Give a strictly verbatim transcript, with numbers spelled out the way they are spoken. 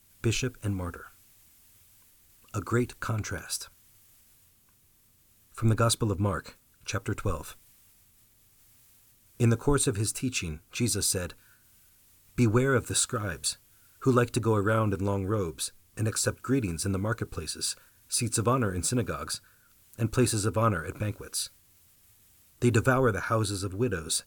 Bishop and Martyr. A great contrast. From the Gospel of Mark, chapter twelve. In the course of his teaching, Jesus said, "Beware of the scribes, who like to go around in long robes and accept greetings in the marketplaces, seats of honor in synagogues, and places of honor at banquets. They devour the houses of widows